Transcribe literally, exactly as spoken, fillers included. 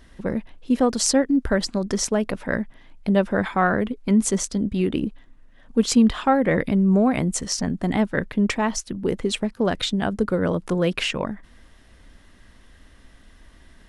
He felt a certain personal dislike of her, and of her hard, insistent beauty, which seemed harder and more insistent than ever contrasted with his recollection of the girl of the lake shore.